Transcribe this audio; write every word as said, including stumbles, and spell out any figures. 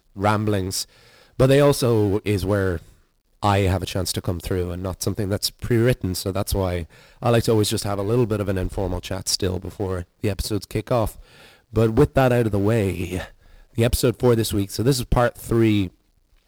ramblings, but they also is where I have a chance to come through and not something that's pre-written. So that's why I like to always just have a little bit of an informal chat still before the episodes kick off. But with that out of the way, the episode for this week, so this is part three